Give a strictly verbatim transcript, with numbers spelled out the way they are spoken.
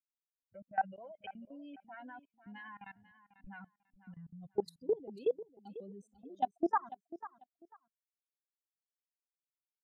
procurador, ele está na, na, na, na, na postura ali, na posição de acusar, acusar, acusar.